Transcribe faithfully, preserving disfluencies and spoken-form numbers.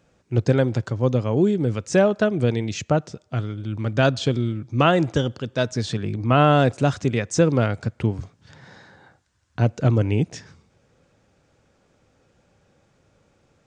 נותן להם את הכבוד הראוי, מבצע אותם, ואני נשפט על מדד של מה האינטרפרטציה שלי, מה הצלחתי לייצר מהכתוב. את אמנית?